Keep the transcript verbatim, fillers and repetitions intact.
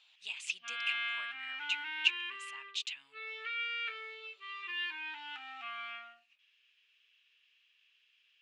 Yes, he did come courting her, returned Richard in a savage tone.